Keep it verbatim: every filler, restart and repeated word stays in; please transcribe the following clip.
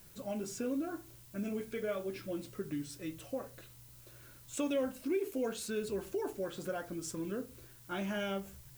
on the cylinder, and then we figure out which ones produce a torque. So there are three forces, or four forces that act on the cylinder. I have